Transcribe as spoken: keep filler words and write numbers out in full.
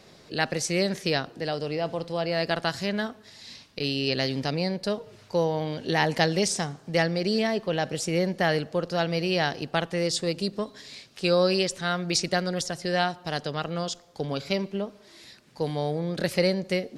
La presidencia de la Autoridad Portuaria de Cartagena y el Ayuntamiento, con la alcaldesa de Almería y con la presidenta del Puerto de Almería y parte de su equipo, que hoy están visitando nuestra ciudad para tomarnos como ejemplo, como un referente